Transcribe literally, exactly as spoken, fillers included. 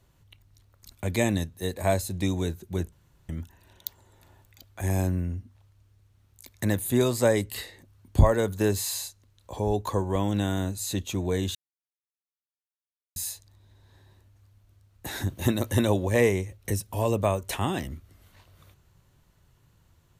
again, it, it has to do with, with time. And, and it feels like part of this whole corona situation is, in a, in a way, is all about time.